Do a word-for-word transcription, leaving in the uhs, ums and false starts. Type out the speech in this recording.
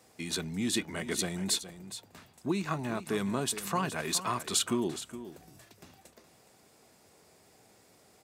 and music magazines, we hung out there most Fridays after school.